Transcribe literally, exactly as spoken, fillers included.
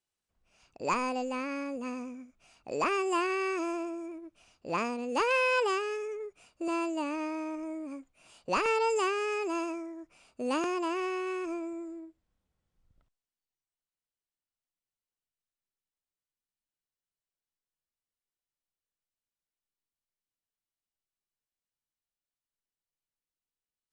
La la la la, la la, la la la la, la la, la la la, la la.